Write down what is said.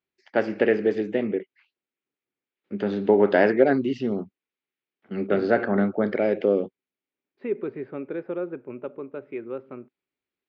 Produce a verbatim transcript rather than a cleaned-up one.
casi tres veces Denver. Entonces Bogotá es grandísimo. Entonces acá uno encuentra de todo. Sí, pues si son tres horas de punta a punta, sí es bastante.